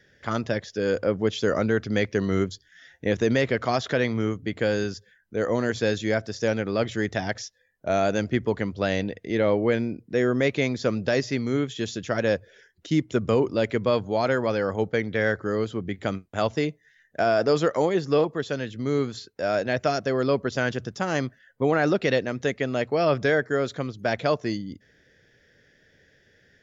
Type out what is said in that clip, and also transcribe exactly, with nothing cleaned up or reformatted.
context uh, of which they're under to make their moves. If they make a cost-cutting move because their owner says you have to stay under the luxury tax, uh, then people complain. You know, when they were making some dicey moves just to try to keep the boat like above water while they were hoping Derrick Rose would become healthy, uh, those are always low percentage moves. Uh, and I thought they were low percentage at the time. But when I look at it and I'm thinking like, well, if Derrick Rose comes back healthy,